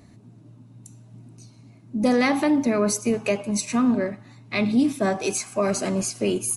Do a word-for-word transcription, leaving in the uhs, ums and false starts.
The levanter was still getting stronger, and he felt its force on his face.